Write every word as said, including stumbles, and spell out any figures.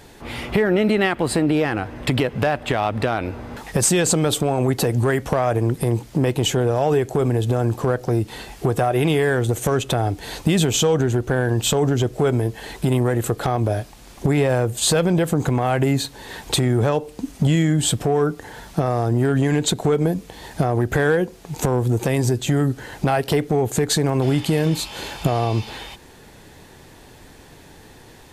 here in Indianapolis, Indiana, to get that job done. At C S M S one, we take great pride in, in making sure that all the equipment is done correctly without any errors the first time. These are soldiers repairing soldiers' equipment, getting ready for combat. We have seven different commodities to help you support uh, your unit's equipment, uh, repair it for the things that you're not capable of fixing on the weekends. Um,